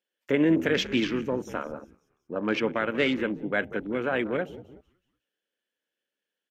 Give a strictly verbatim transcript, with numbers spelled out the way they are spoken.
Tenen tres pisos d'alçada, la major part d'ells amb coberta a dues aigües.